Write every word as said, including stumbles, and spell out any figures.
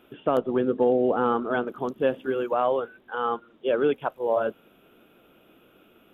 started to win the ball um, around the contest really well, and um, yeah, really capitalised